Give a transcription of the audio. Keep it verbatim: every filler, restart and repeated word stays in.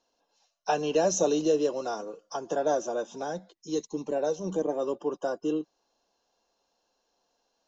Aniràs a l'illa Diagonal, entraràs a la Fnac i et compraràs un carregador portàtil